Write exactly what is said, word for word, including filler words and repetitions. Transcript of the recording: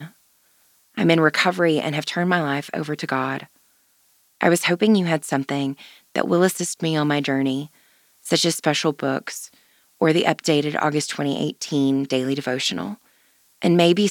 I'm in recovery and have turned my life over to God. I was hoping you had something that will assist me on my journey, such as special books or the updated August twenty eighteen daily devotional, and maybe